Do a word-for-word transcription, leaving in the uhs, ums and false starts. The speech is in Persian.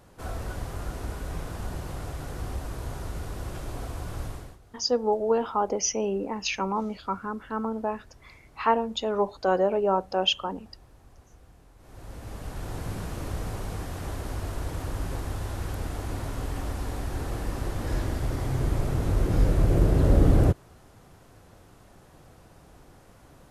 محض وقوع حادثه‌ای از شما می‌خواهم همان وقت هر آنچه رخ داده را یادداشت کنید.